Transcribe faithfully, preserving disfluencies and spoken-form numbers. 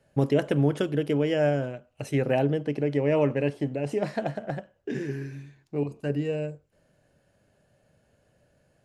Motivaste mucho, creo que voy a, así realmente creo que voy a volver al gimnasio. Me gustaría...